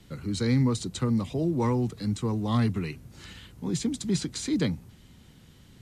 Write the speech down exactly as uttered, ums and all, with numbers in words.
whose aim was to turn the whole world into a library. Well, he seems to be succeeding.